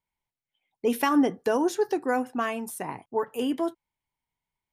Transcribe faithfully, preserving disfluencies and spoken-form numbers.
They found that those with the growth mindset were able